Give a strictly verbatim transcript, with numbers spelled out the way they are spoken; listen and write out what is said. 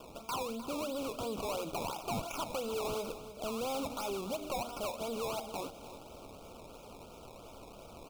I really enjoyed that for a couple of years, and then I just got to enjoy it